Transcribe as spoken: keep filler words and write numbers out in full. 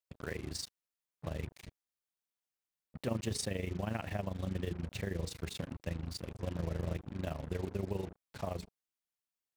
phrase. Like, don't just say, why not have unlimited materials for certain things, like Glimmer or whatever. Like, no, there there will cause